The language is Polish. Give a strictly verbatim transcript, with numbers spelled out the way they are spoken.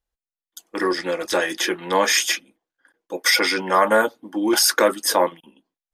"Różne rodzaje ciemności, poprzerzynane błyskawicami."